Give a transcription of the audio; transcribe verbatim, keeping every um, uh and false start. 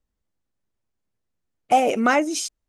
É mais estilo.